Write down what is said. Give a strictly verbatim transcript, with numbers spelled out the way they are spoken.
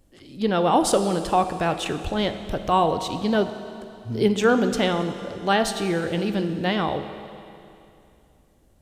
You know, I also want to talk about your plant pathology. You know, in Germantown last year and even now,